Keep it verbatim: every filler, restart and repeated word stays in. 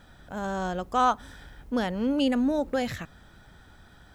เอ่อแล้วก็เหมือนมีน้ำมูกด้วยค่ะ